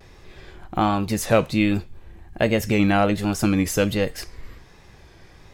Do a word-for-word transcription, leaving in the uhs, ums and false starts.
um, just helped you, I guess, gain knowledge on some of these subjects.